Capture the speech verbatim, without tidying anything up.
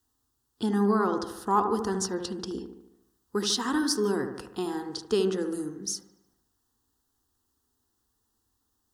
In a world fraught with uncertainty, where shadows lurk and danger looms,